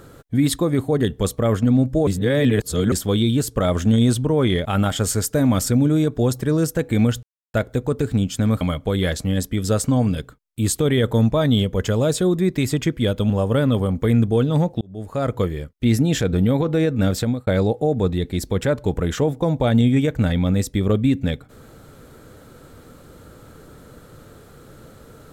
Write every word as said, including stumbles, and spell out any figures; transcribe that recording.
Військові ходять по справжньому позі своєї справжньої зброї, а наша система симулює постріли з такими ж тактико-технічними, пояснює співзасновник. Історія компанії почалася у дві тисячі п'ятому Лавреновим пейнтбольного клубу в Харкові. Пізніше до нього доєднався Михайло Обод, який спочатку прийшов в компанію як найманий співробітник.